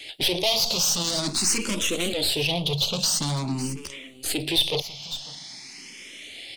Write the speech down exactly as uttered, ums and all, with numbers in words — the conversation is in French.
Je pense que c'est, tu sais, quand tu rentres dans ce genre de truc, c'est, c'est plus pour ça.